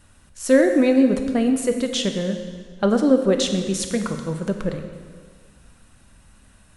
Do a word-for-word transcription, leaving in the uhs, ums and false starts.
Serve merely with plain sifted sugar, a little of which may be sprinkled over the pudding.